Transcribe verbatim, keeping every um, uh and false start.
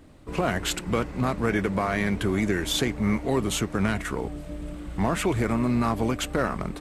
Perplexed, but not ready to buy into either Satan or the supernatural, Marshall hit on a novel experiment.